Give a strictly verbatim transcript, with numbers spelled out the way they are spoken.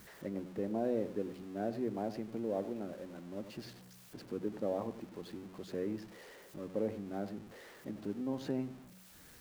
En el tema de, del gimnasio y demás, siempre lo hago en, la, en las noches, después del trabajo, tipo cinco, seis, me voy para el gimnasio. Entonces no sé